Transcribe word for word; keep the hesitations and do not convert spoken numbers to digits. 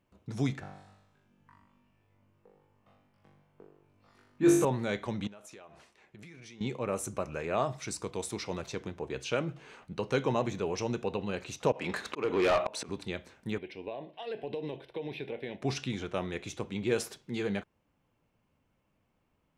Dwójka. Jest to kombinacja Virginii oraz Barleya. Wszystko to suszone ciepłym powietrzem. Do tego ma być dołożony podobno jakiś topping, którego ja absolutnie nie wyczuwam, ale podobno komuś się trafiają puszki, że tam jakiś topping jest. Nie wiem jak